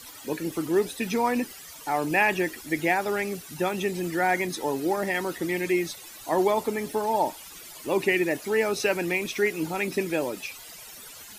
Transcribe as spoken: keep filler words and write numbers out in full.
Looking for groups to join? Our Magic, the Gathering, Dungeons and Dragons, or Warhammer communities are welcoming for all. Located at three oh seven Main Street in Huntington Village.